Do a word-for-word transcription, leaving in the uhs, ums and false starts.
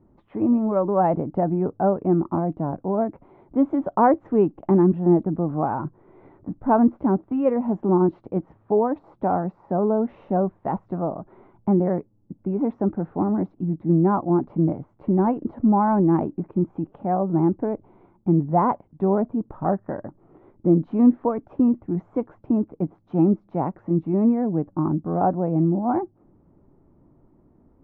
streaming worldwide at W O M R dot org. This is Arts Week, and I'm Jeanette de Beauvoir. The Provincetown Theater has launched its four-star solo show festival, and there, these are some performers you do not want to miss. Tonight and tomorrow night, you can see Carol Lampert and That Dorothy Parker. Then June fourteenth through sixteenth, it's James Jackson Junior with On Broadway and More.